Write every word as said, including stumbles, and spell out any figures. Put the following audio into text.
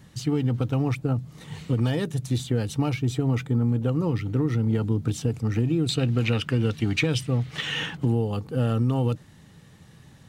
Сегодня, потому что вот на этот фестиваль с Машей Семушкиной мы давно уже дружим. Я был председателем жюри «Усадьба джаз», когда ты участвовал. Вот. Но вот